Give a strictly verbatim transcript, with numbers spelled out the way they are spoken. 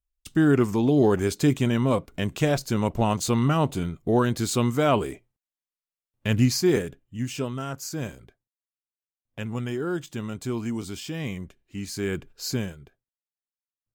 Spirit of the Lord has taken him up and cast him upon some mountain or into some valley. And he said, You shall not send. And when they urged him until he was ashamed, he said, Send.